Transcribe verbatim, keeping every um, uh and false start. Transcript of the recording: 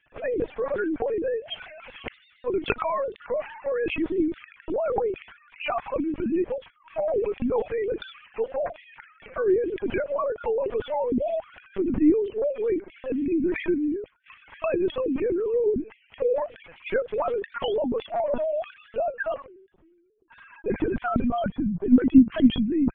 famous for one hundred twenty days. Other cars, car S U Vs, lightweight, shop-hugging vehicles, all with no payments, no fault. Hurry in at the Jetwater Columbus Auto Mall for the deals won't wait, and neither should you. Find us on Denver Road or Jetwater Columbus Auto Mall dot com. Thanks for the time and watching, and my team patiently.